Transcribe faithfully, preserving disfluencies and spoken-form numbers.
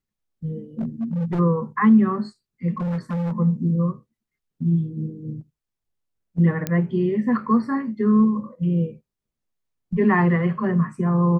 Eh, yo años eh, conversando contigo y, y la verdad que esas cosas yo, eh, yo las agradezco demasiado